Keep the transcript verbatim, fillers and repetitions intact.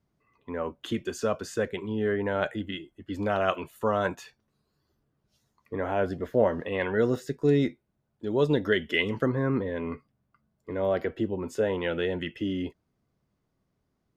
you know, keep this up a second year? You know, if he if he's not out in front, you know, how does he perform? And realistically, it wasn't a great game from him. And, you know, like people have been saying, you know, the M V P